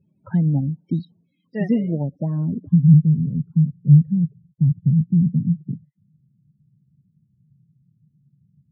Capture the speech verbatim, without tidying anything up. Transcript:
块农地，就是我家旁边就有一块有一块小田地这样子。